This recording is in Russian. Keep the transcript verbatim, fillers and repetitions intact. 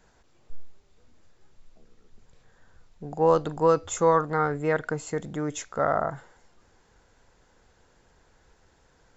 год год черного верка сердючка